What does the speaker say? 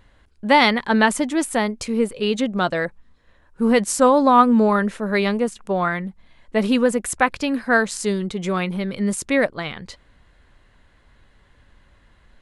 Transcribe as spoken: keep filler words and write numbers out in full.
Then a message was sent to his aged mother, who had so long mourned for her youngest born, that he was expecting her soon to join him in the spirit land.